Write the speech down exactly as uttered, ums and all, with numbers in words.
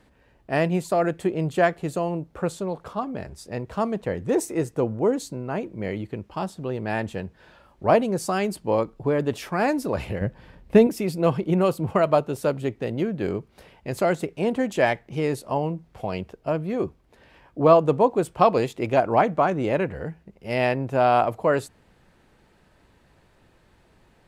And he started to inject his own personal comments and commentary. This is the worst nightmare you can possibly imagine. Writing a science book where the translator thinks he's know, he knows more about the subject than you do and starts to interject his own point of view. Well, the book was published. It got right by the editor. And uh, of course,